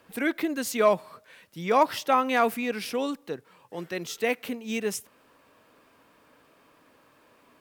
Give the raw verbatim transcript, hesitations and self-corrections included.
drücken das Joch, die Jochstange auf ihrer Schulter und den Stecken ihres